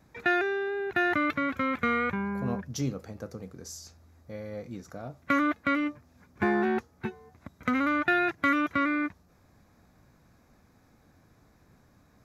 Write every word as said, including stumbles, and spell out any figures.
の G のペンタトニックです。えー、いいですか？